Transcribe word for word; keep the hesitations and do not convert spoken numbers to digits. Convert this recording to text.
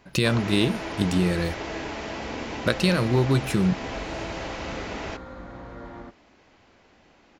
tyengi i dyere. Latin awobi ocung